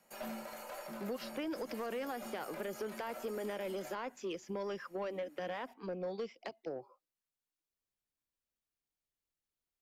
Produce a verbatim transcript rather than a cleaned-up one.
Бурштин утворилася в результаті мінералізації смоли хвойних дерев минулих епох.